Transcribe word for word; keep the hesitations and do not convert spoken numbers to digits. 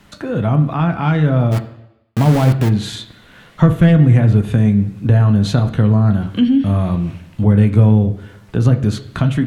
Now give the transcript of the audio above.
It's good. I'm. I. I. Uh, my wife is. Her family has a thing down in South Carolina, mm-hmm. um, where they go. There's like this country